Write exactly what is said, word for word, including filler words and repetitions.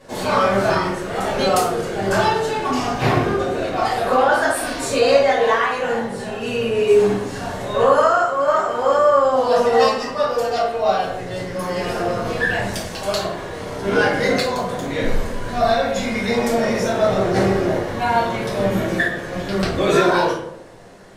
Cosa succede all'Iron Gym? Oh oh oh! Se prendi qua dove da trovare, ti vedi noi. No, è un Gym che non è Salvatore. Noi siamo